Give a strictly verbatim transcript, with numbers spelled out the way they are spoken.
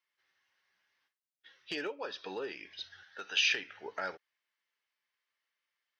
He had always believed that the sheep were able